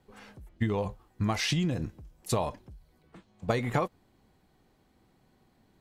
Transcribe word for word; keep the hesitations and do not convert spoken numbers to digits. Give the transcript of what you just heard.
für Maschinen. So, bei gekauft